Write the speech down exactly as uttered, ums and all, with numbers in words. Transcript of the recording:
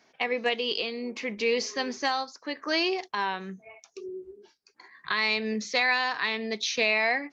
everybody introduce themselves quickly. Um, I'm Sarah. I'm the chair